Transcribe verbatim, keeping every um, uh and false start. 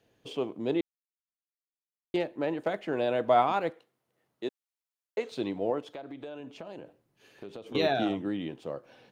So many can't manufacture an antibiotic in the States anymore. It's got to be done in China because that's where yeah. the key ingredients are.